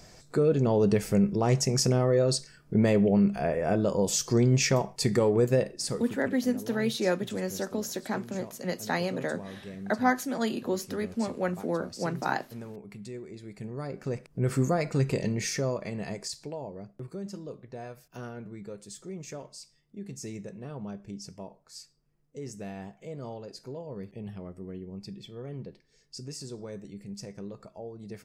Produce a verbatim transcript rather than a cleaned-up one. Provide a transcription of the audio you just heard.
good in all the different lighting scenarios. We may want a, a little screenshot to go with it. So which represents the ratio between a circle's circumference and its diameter, approximately equals three point one four one five. And then what we can do is we can right click, and if we right click it and show in Explorer, if we go into Look Dev and we go to Screenshots, you can see that now my pizza box is there in all its glory, in however way you wanted it to be rendered. So this is a way that you can take a look at all your different